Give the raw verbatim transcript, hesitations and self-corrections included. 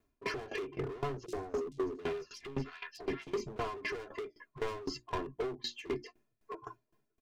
traffic runs along Roosevelt Street, and peacebound traffic runs on Oak Street.